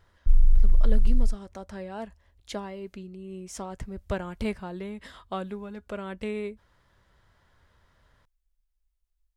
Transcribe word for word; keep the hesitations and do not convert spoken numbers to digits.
मतलब अलग ही मज़ा आता था यार। चाय पीनी, साथ में पराठे खा लें, आलू वाले पराठे।